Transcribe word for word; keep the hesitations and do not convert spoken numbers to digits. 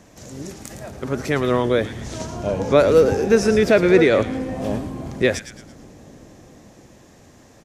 I put the camera the wrong way. But uh, this is a new type of video. Yes.